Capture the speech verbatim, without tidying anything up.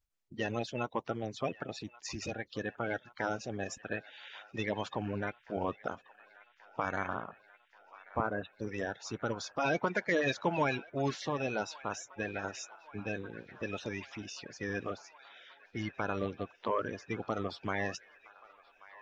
Ya no es una cuota mensual, pero sí, sí se requiere pagar cada semestre, digamos, como una cuota para, para estudiar. Sí, pero pues, para de cuenta que es como el uso de las fas- de las del- de los edificios y de los y para los doctores, digo, para los maestros.